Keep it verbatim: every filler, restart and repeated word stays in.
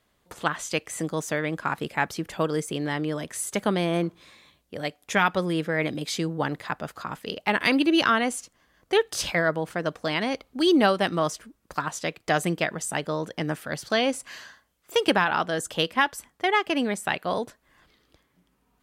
plastic single serving coffee cups. You've totally seen them. You like stick them in, you like drop a lever and it makes you one cup of coffee. And I'm going to be honest, they're terrible for the planet. We know that most plastic doesn't get recycled in the first place. Think about all those K-cups. They're not getting recycled.